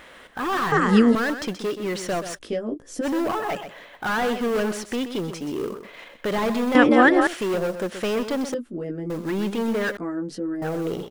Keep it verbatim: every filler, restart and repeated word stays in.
Ah, you want to get yourselves killed? So do I. I who am speaking to you. But I do not want to feel the phantoms of women wreathing their arms around me.